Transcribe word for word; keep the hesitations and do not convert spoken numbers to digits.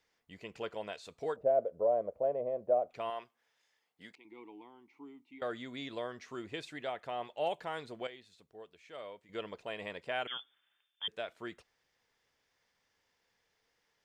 You can click on that support tab at brian mcclanahan dot com. You can go to Learn True, T R U E, learn true history dot com. All kinds of ways to support the show. If you go to McClanahan Academy, get that free